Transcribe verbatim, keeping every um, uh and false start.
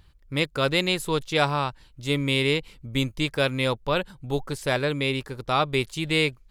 में कदें नेईं सोचेआ हा जे मेरे विनती करने उप्पर बुकसैल्लर मेरी इक कताब बेची देग!